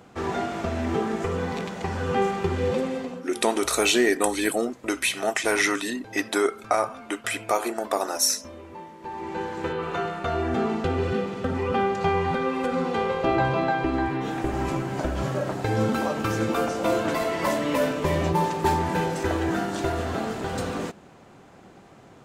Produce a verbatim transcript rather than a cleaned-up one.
Le temps de trajet est d'environ depuis Mantes-la-Jolie et de à depuis Paris-Montparnasse.